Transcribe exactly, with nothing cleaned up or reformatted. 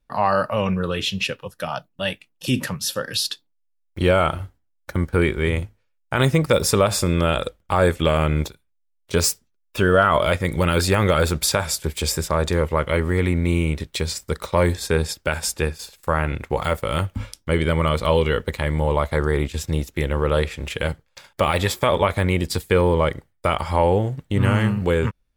our own relationship with God. Like, he comes first. Yeah, completely. And I think that's a lesson that I've learned just throughout. I think when I was younger, I was obsessed with just this idea of like, I really need just the closest, bestest friend, whatever. Maybe then when I was older, it became more like I really just need to be in a relationship. But I just felt like I needed to fill like that hole, you know, mm. with